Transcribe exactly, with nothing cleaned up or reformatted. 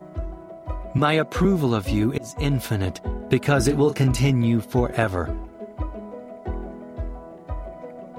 My approval of you is infinite because it will continue forever.